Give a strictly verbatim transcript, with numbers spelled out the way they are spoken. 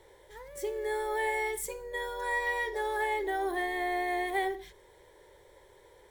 Sing Noël, sing Noël, Noël, Noël.